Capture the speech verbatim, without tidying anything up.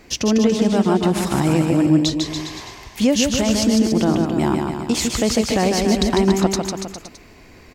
Stunde hier bei Radio Frei und wir sprechen, oder ja, ich spreche gleich mit einem Vertreter